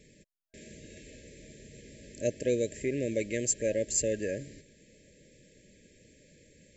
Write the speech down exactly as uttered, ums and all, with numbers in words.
отрывок фильма богемская рапсодия.